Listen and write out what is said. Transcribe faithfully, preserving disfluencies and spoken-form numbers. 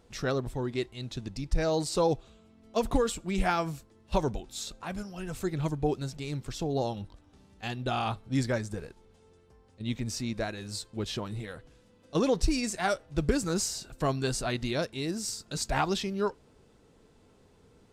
trailer before we get into the details. So, of course, we have hoverboats. I've been wanting a freaking hoverboat in this game for so long, and uh, these guys did it. And you can see that is what's showing here. A little tease at the business from this idea is establishing your